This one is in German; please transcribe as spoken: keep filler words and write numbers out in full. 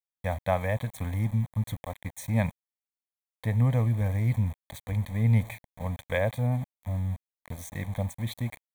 ja, da Werte zu leben und zu praktizieren. Denn nur darüber reden, das bringt wenig. Und Werte, ähm, das ist eben ganz wichtig,